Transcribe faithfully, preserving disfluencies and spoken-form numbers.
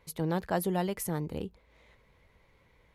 gestionat cazul Alexandrei.